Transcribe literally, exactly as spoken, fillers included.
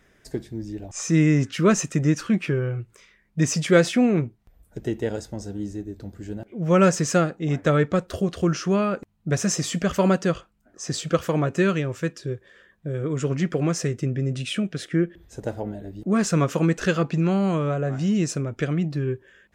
ce que tu nous dis là. C'est, tu vois, c'était des trucs, euh, des situations... T'as été responsabilisé dès ton plus jeune âge. Voilà, c'est ça. Et ouais. T'avais pas trop trop le choix. Ben ça, c'est super formateur. C'est super formateur et en fait, euh, aujourd'hui, pour moi, ça a été une bénédiction parce que... Ça t'a formé à la vie. Ouais, ça m'a formé très rapidement euh, à la ouais. vie et ça m'a permis de...